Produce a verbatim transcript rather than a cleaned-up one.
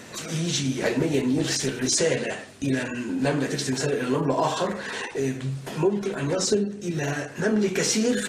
يجي علميا يرسل رسالة إلى نملة ترسل رسالة إلى نملة آخر، ممكن أن يصل إلى نمل كثير